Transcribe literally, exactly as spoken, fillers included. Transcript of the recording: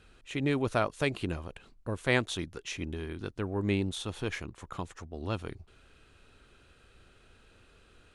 She knew without thinking of it, or fancied that she knew, that there were means sufficient for comfortable living.